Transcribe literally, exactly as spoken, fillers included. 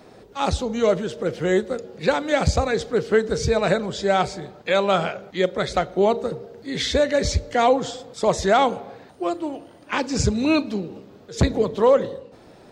Assumiu a vice-prefeita, já ameaçaram a ex-prefeita, se ela renunciasse, ela ia prestar conta, e chega esse caos social quando há desmando sem controle.